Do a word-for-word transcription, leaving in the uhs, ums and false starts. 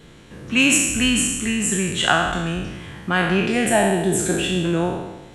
Please, please, please reach out to me. My details are in the description below.